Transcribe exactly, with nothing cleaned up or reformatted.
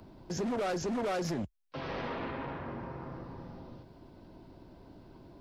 Horizon, horizon, horizon.